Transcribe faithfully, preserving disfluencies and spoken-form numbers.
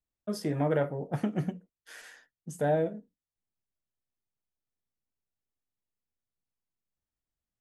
Un sismógrafo. Está,